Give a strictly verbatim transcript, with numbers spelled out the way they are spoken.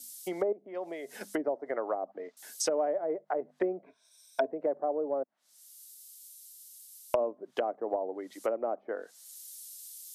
He may heal me, but he's also going to rob me. So I, I, I think I think I probably want to love Doctor Waluigi, but I'm not sure.